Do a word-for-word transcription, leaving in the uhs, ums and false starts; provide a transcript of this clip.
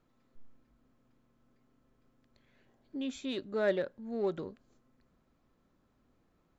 неси галя воду